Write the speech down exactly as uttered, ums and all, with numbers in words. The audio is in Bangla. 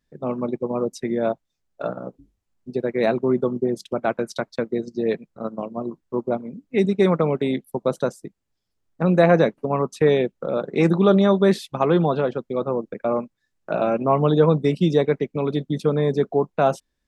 নর্মালি তোমার হচ্ছে গিয়া আহ, যেটাকে অ্যালগোরিদম বেসড বা ডাটা স্ট্রাকচার বেসড যে নর্মাল প্রোগ্রামিং, এইদিকে মোটামুটি ফোকাসড আছি। এখন দেখা যাক তোমার হচ্ছে আহ, এইগুলো নিয়েও বেশ ভালোই মজা হয় সত্যি কথা বলতে, কারণ নর্মালি যখন দেখি যে একটা টেকনোলজির পিছনে যে কোডটা